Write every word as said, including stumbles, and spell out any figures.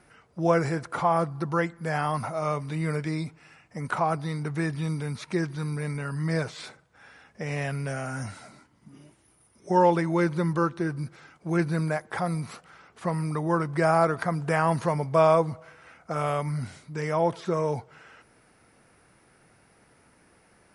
what had caused the breakdown of the unity and causing divisions and schisms in their midst. And uh, worldly wisdom versus wisdom that comes from the Word of God or comes down from above. Um, they also